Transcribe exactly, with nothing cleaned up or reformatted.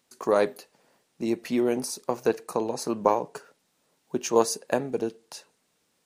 described the appearance of that colossal bulk which was embedded